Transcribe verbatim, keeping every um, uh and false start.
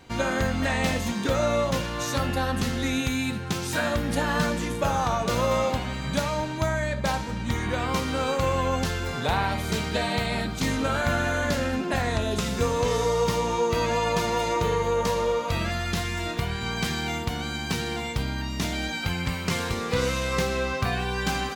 Learn as you go. Sometimes you lead, sometimes you follow. Don't worry about what you don't know. Life's a dance, you learn as you go.